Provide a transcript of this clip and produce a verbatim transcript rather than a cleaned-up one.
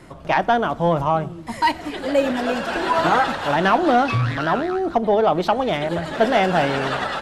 Cãi tới nào thua rồi thôi. Lì mà lì thua. Đó, lại nóng nữa. Mà nóng không thua cái lò vi sóng ở nhà em. Tính em thì